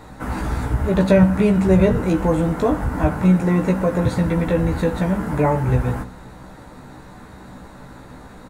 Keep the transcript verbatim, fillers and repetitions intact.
এটা হচ্ছে আমার প্লিন্থ লেভেল এই পর্যন্ত, আর প্লিন্থ লেভেল থেকে পঁয়তাল্লিশ সেন্টিমিটার নিচে হচ্ছে আমার গ্রাউন্ড লেভেল।